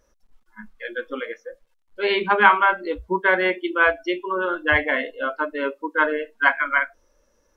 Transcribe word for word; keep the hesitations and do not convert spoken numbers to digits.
এটা চলে গেছে। তো এইভাবে আমরা ফুটারে কিংবা যে কোনো জায়গায় অর্থাৎ ফুটারে রাখার